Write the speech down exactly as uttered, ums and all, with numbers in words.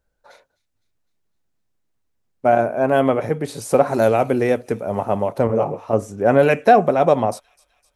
ما انا ما بحبش الصراحه الالعاب اللي هي بتبقى مع- معتمده على الحظ دي. انا لعبتها وبلعبها مع صحابي.